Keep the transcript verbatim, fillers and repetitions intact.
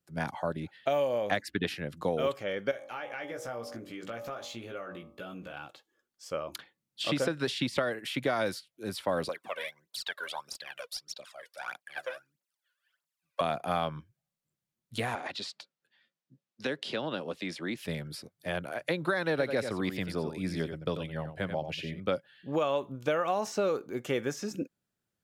the Matt Hardy oh, Expedition of Gold. Okay, that, I, I guess I was confused. I thought she had already done that. So she okay. said that she started. She got as as far as like putting stickers on the stand-ups and stuff like that. And then, but um, yeah, I just they're killing it with these rethemes. And and granted, I, I guess, guess a retheme's a little easier than building your own pinball, pinball machine. machine. But well, they're also okay. This isn't.